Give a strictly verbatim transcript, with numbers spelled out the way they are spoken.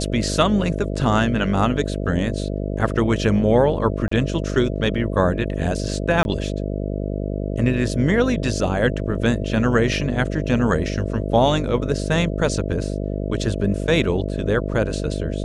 must be some length of time and amount of experience after which a moral or prudential truth may be regarded as established, and it is merely desired to prevent generation after generation from falling over the same precipice which has been fatal to their predecessors.